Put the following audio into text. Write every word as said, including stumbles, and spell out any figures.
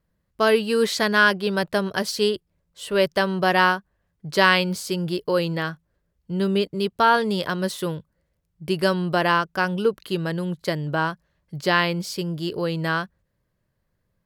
ꯄꯔꯌꯨꯁꯥꯅꯥꯒꯤ ꯃꯇꯝ ꯑꯁꯤ ꯁ꯭ꯋꯦꯇꯝꯕꯔꯥ ꯖꯩꯟꯁꯤꯡꯒꯤ ꯑꯣꯏꯅ ꯅꯨꯃꯤꯠ ꯅꯤꯄꯥꯜꯅꯤ ꯑꯃꯁꯨꯡ ꯗꯤꯒꯝꯕꯔꯥ ꯀꯥꯡꯂꯨꯞꯀꯤ ꯃꯅꯨꯡ ꯆꯟꯕ ꯖꯩꯟꯁꯤꯡꯒꯤ ꯑꯣꯏꯅ